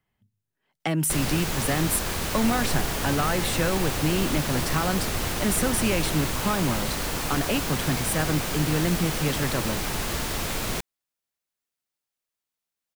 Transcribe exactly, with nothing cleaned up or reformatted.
M C D presents Omerta, a live show with me, Nicola Tallant, in association with Crime World, on April twenty-seventh in the Olympia Theatre, Dublin.